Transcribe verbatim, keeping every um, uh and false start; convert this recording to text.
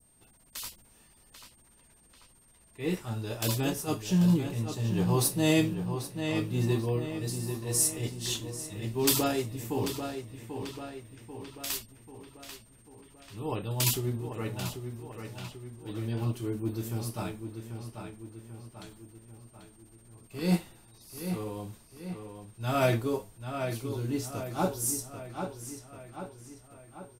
Okay, on the advanced option, you can change the host name, the host name, disable S H, enable by default. By default. By default. By default. By default. No, I don't want to reboot right now. Right now, but you may want to reboot the first time. With the first time. With the first time. With the first time. Okay. So now I go. Now I go the list of apps. Apps. Apps.